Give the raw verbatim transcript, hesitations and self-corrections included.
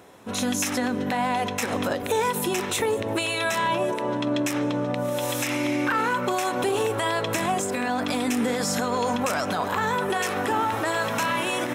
Just a bad girl, but if you treat me right, I will be the best girl in this whole world. No, I'm not gonna